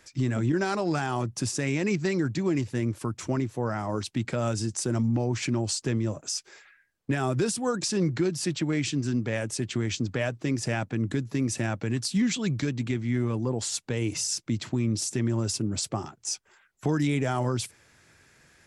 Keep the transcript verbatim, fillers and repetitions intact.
You know, you're not allowed to say anything or do anything for twenty-four hours because it's an emotional stimulus. Now, this works in good situations and bad situations. Bad things happen, good things happen. It's usually good to give you a little space between stimulus and response. forty-eight hours.